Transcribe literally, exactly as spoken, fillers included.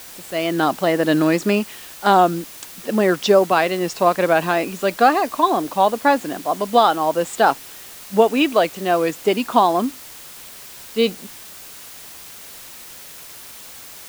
to say and not play that annoys me. Um, where Joe Biden is talking about how he's like, go ahead, call him, call the president, blah, blah, blah, and all this stuff. What we'd like to know is, did he call him? Did